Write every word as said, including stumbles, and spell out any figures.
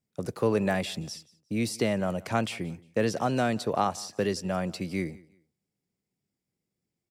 of the Kulin nations, you stand on a country that is unknown to us but is known to you.